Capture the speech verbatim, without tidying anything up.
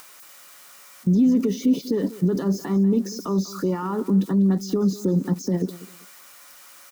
Diese Geschichte wird als ein Mix aus Real- und Animationsfilm erzählt.